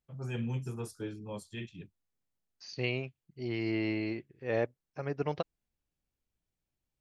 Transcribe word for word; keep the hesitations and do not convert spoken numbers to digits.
para fazer muitas das coisas do nosso dia a dia. Sim, e é amedrontador